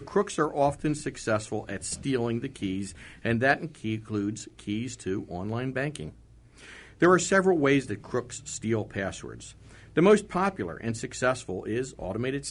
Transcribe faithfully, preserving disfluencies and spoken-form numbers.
Crooks are often successful at stealing the keys, and that includes keys to online banking. There are several ways that crooks steal passwords. The most popular and successful is automated